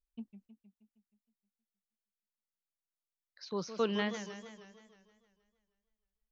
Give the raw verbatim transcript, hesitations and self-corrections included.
Sourcefulness.